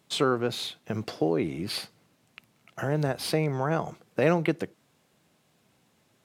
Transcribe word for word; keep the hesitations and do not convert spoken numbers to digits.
service employees are in that same realm. They don't get the